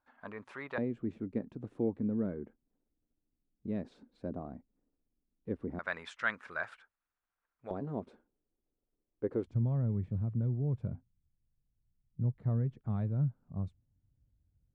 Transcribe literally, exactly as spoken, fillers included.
and in three days we shall get to the fork in the road." "Yes," said I, "if we have any strength left." "Why not?" "Because tomorrow we shall have no water." "Nor courage either?" asked